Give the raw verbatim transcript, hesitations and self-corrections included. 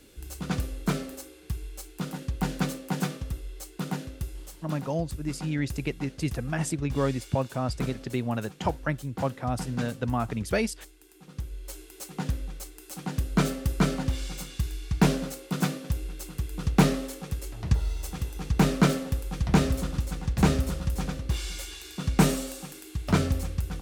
One of my goals for this year is to get this, is to massively grow this podcast, to get it to be one of the top ranking podcasts in the, the marketing space.